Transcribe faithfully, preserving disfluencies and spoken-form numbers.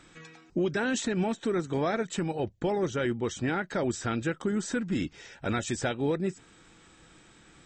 U današnjem mostu razgovarat ćemo o položaju Bošnjaka u Sandžaku i u Srbiji, a naši sagovornici